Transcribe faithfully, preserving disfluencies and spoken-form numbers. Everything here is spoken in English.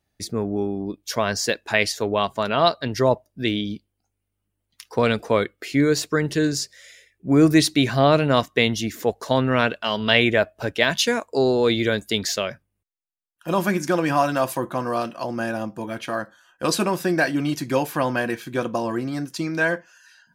will try and set pace for Wout van Aert and drop the quote-unquote pure sprinters. Will this be hard enough, Benji, for Konrad, Almeida, Pogačar, or you don't think so? I don't think it's going to be hard enough for Konrad, Almeida, and Pogačar. I also don't think that you need to go for Almeida if you got a Ballerini in the team there.